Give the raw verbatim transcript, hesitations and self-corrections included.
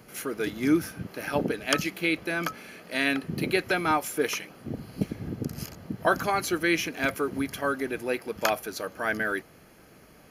for the youth, to help and educate them, and to get them out fishing. Our conservation effort, we've targeted Lake LeBoeuf as our primary